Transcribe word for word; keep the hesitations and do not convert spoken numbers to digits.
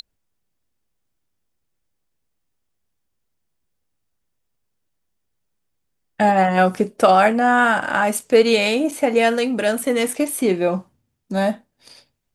É, o que torna a experiência ali, a lembrança inesquecível, né?